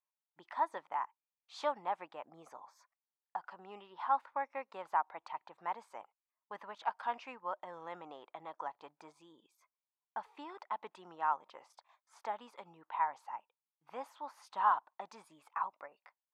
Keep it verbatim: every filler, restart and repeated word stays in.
Because of that, she'll never get measles. A community health worker gives out protective medicine, with which a country will eliminate a neglected disease. A field epidemiologist studies a new parasite. This will stop a disease outbreak.